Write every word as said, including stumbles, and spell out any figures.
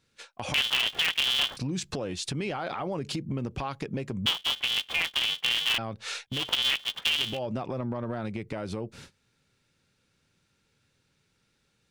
a hard, loose place. To me, I, I want to keep them in the pocket, make them down, make the ball, not let them run around and get guys open.